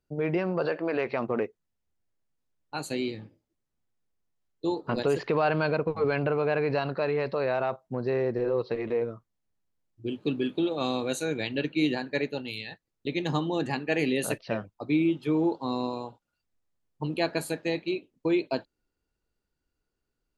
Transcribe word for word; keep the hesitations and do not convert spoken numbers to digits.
Medium budget में लेके आऊँ थोड़े। हाँ सही है। तो हाँ, तो वैसे इसके बारे में अगर कोई वेंडर वगैरह की जानकारी है तो यार आप मुझे दे दो, सही रहेगा। बिल्कुल बिल्कुल, अ, वैसे वेंडर की जानकारी तो नहीं है, लेकिन हम जानकारी ले सकते हैं। अच्छा। अभी जो अ, हम क्या कर सकते हैं कि कोई